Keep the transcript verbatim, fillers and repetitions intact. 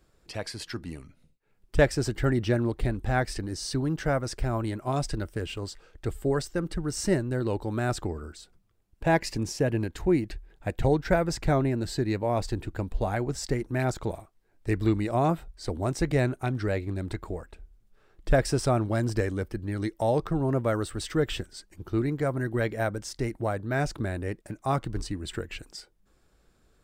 Texas Tribune. Texas Attorney General Ken Paxton is suing Travis County and Austin officials to force them to rescind their local mask orders. Paxton said in a tweet, "I told Travis County and the city of Austin to comply with state mask law. They blew me off, so once again I'm dragging them to court." Texas on Wednesday lifted nearly all coronavirus restrictions, including Governor Greg Abbott's statewide mask mandate and occupancy restrictions.